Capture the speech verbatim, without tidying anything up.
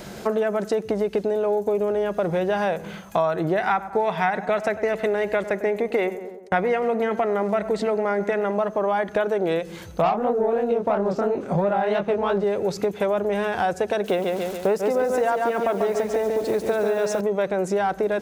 यहाँ पर चेक कीजिए कितने लोगों को इन्होंने यहाँ पर भेजा है, और ये आपको हायर कर सकते हैं फिर नहीं कर सकते हैं, क्योंकि अभी हम लोग यहाँ पर नंबर कुछ लोग मांगते हैं, नंबर प्रोवाइड कर देंगे तो आप लोग बोलेंगे प्रमोशन हो रहा है या फिर मान लीजिए उसके फेवर में है ऐसे करके, तो इसकी वजह से आप यहाँ पर देख सकते हैं कुछ इस तरह से सभी वैकेंसियाँ आती रहती